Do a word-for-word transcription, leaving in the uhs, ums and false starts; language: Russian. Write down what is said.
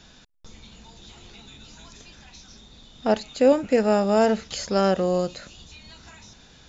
артем пивоваров кислород